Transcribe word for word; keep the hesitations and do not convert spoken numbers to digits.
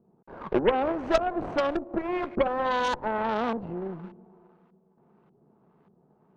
Was ever something about you?